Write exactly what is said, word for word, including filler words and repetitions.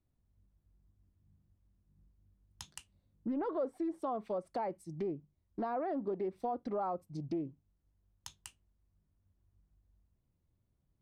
You no go see sun for sky today. Na rain go dey fall throughout the day.